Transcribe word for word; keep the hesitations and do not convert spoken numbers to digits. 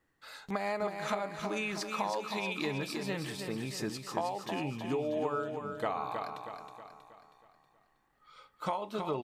Man of God, please call to ye, and this is interesting, he says, call to your God. Call to the